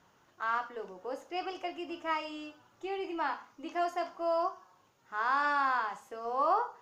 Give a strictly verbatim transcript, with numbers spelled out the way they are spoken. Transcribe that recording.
आप लोगों को स्क्रेबल करके दिखाई। क्यों रिद्धिमा, दिखाओ सबको। हाँ, सो